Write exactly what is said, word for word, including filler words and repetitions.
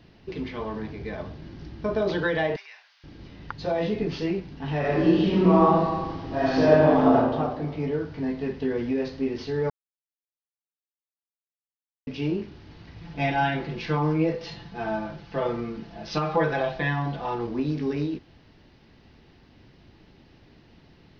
controller make it go. I thought that was a great idea. So as you can see, I have an E Q mod uh, set up on my laptop computer, connected through a U S B to serial G, and I'm controlling it uh, from software that I found on Weedly.